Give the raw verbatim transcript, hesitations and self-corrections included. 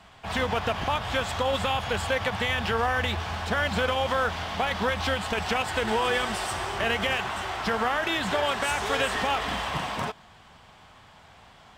But the puck just goes off the stick of Dan Girardi, turns it over, Mike Richards to Justin Williams, and again, Girardi is going back for this puck.